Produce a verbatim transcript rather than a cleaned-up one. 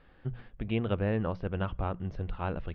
begehen Rebellen aus der benachbarten Zentralafrikanischen